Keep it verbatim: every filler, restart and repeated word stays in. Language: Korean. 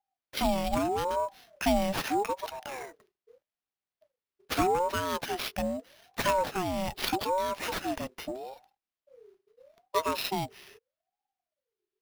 주의하여 주의하겠습니다. 사망자의 자식은 장사의 사기와 화살 같으니 이것이